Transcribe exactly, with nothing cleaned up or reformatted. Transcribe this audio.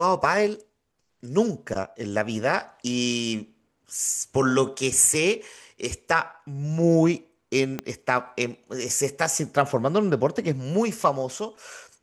jugado pádel nunca en la vida y s- por lo que sé está muy en, está en- se está se- transformando en un deporte que es muy famoso